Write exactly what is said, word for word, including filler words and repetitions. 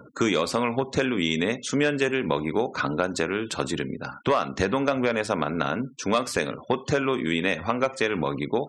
그 여성을 호텔로 위인해 수면제를 먹이고 강간죄를 저지릅니다. 또한 대동강변에서 만난 중학생을 호텔로 유인해 환각죄를 먹이고